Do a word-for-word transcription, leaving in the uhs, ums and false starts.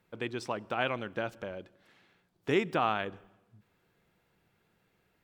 They just like died on their deathbed. They died